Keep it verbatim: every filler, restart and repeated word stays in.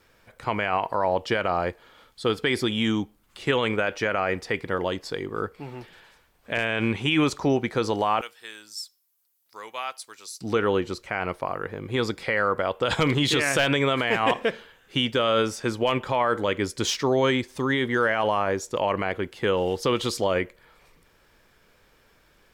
come out are all Jedi. So it's basically you killing that Jedi and taking her lightsaber. Mm-hmm. And he was cool because a lot of his robots were just literally just cannon fodder him. He doesn't care about them. He's just yeah. sending them out. He does his one card like is destroy three of your allies to automatically kill. So it's just like